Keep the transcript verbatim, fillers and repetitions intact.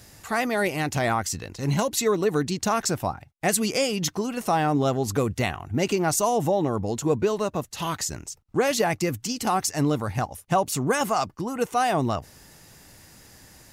primary antioxidant and helps your liver detoxify. As we age, glutathione levels go down, making us all vulnerable to a buildup of toxins. RegActive Detox and Liver Health helps rev up glutathione levels.